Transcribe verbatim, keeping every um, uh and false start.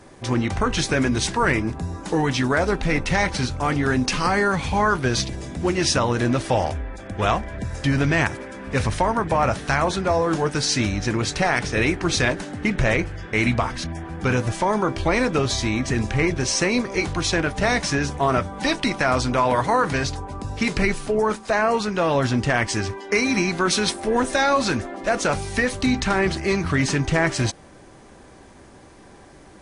when you purchase them in the spring, or would you rather pay taxes on your entire harvest when you sell it in the fall? Well, do the math. If a farmer bought one thousand dollars worth of seeds and was taxed at eight percent, he'd pay eighty bucks. But if the farmer planted those seeds and paid the same eight percent of taxes on a fifty thousand dollar harvest, he'd pay four thousand dollars in taxes. eighty versus four thousand. That's a fifty times increase in taxes.